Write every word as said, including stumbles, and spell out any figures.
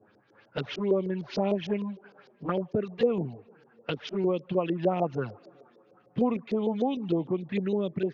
A sua mensagem não perdeu a sua atualidade, porque o mundo continua